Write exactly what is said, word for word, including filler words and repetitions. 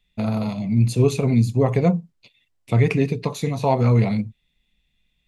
من سويسرا من اسبوع كده. فجيت لقيت الطقس هنا صعب قوي يعني.